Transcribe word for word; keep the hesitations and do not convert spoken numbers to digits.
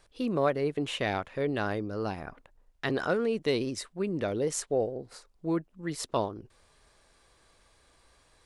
He might even shout her name aloud, and only these windowless walls would respond.